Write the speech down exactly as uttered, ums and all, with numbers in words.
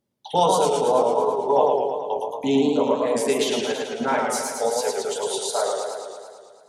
closer to our goal of being an organization that unites all sectors of society.